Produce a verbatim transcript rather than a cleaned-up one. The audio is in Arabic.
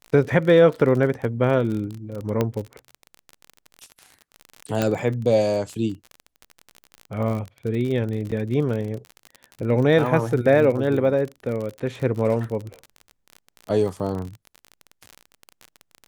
انت بتحب ايه اكتر اغنيه بتحبها لمروان بابلو؟ انا بحب فري. اه فري يعني دي قديمه يعني. الاغنيه اللي اه ما حاسس بحب اللي هي فري الاغنيه اللي برضه. بدات تشهر مروان بابلو. ايوه فعلا.